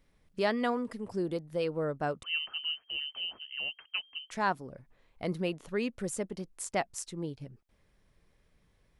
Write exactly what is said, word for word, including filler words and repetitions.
The unknown concluded they were about traveler and made three precipitate steps to meet him.